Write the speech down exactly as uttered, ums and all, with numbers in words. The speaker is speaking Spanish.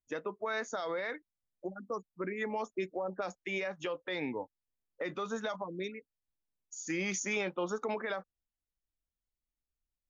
ya tú puedes saber cuántos primos y cuántas tías yo tengo. Entonces la familia, sí, sí, entonces como que la